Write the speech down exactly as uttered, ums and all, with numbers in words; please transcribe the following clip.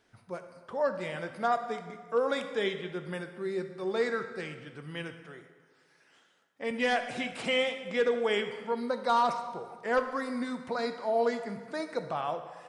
But toward the end, it's not the early stages of ministry, it's the later stages of ministry. And yet he can't get away from the gospel. Every new place, all he can think about